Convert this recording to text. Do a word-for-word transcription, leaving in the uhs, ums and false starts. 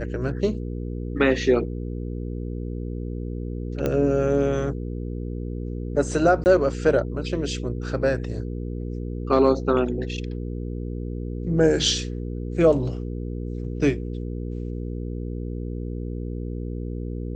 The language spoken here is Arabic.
أكلمني. ماشي يلا. أه... بس اللعب ده يبقى في فرق، ماشي، مش منتخبات يعني. خلاص تمام ماشي. ماشي. يلا. حطيت.